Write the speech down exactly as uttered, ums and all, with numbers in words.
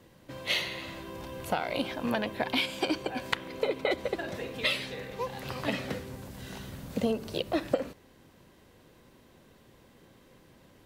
Sorry, I'm gonna cry. Thank you for sharing that. Thank you.